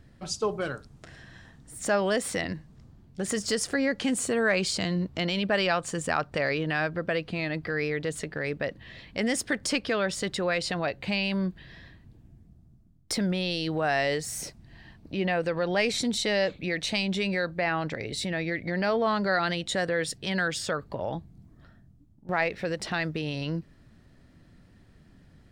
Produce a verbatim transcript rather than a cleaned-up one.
I'm still bitter. So listen, this is just for your consideration, and anybody else is out there. You know, everybody can agree or disagree, but in this particular situation, what came to me was, you know, the relationship, you're changing your boundaries. You know, you're you're no longer on each other's inner circle, right, for the time being.